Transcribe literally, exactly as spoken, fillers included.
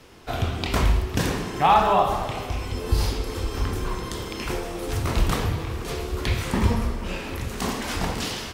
ガードは